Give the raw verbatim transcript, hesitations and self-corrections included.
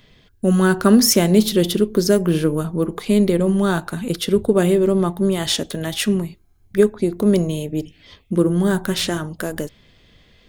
Omwaka musya n'ekiro kirikujaguzibwa burikuhendera omwaka ekirikubaho ebiro makumi ashatu na kimwe by'okwikumi n'ebiri buri mwaka shaaha mukaaga.